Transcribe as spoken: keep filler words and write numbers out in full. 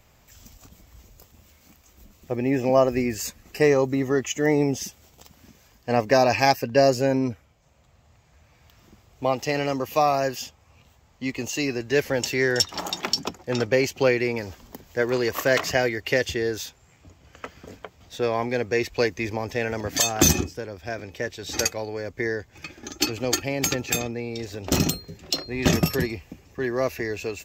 I've been using a lot of these K O Beaver Extremes, and I've got a half a dozen Montana number fives. You can see the difference here in the base plating, and that really affects how your catch is. So I'm going to base plate these Montana number fives instead of having catches stuck all the way up here. There's no pan tension on these, and these are pretty pretty rough here, so it's